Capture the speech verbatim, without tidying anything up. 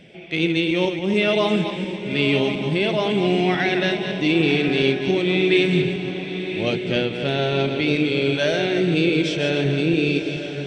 ليظهره, ليظهره على الدين كله وكفى بالله شهيدا.